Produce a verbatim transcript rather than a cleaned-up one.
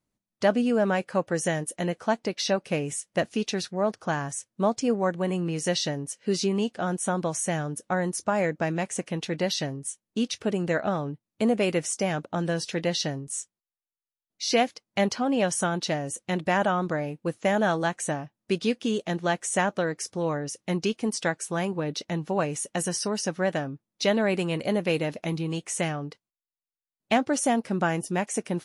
W M I co-presents an eclectic showcase that features world-class, multi-award-winning musicians whose unique ensemble sounds are inspired by Mexican traditions, each putting their own, innovative stamp on those traditions. Shift, Antonio Sanchez and Bad Hombre with Thana Alexa, Biguki and Lex Sadler explores and deconstructs language and voice as a source of rhythm, generating an innovative and unique sound. Ampersand combines Mexican